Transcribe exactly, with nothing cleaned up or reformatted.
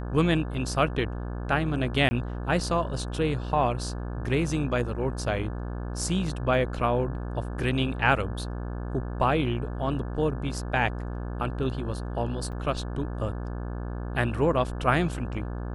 women insulted. Time and again, I saw a stray horse grazing by the roadside, seized by a crowd of grinning Arabs who piled on the poor beast's back until he was almost crushed to earth and rode off triumphantly.